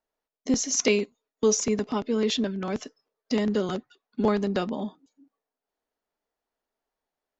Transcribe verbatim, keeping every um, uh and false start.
This estate will see the population of North Dandalup more than double.